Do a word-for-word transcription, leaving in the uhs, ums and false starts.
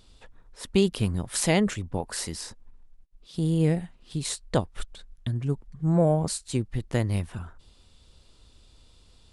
Speaking of sentry boxes, here he stopped and looked more stupid than ever.